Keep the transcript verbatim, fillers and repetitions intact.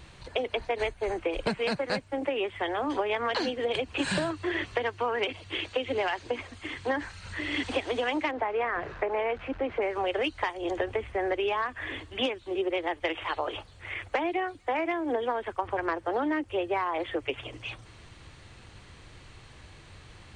Efervescente, soy efervescente y eso, ¿no? Voy a morir de éxito, pero pobre, ¿qué se le va a hacer? No, yo, yo me encantaría tener éxito y ser muy rica, y entonces tendría diez libreras del Savoy. Pero, pero nos vamos a conformar con una que ya es suficiente.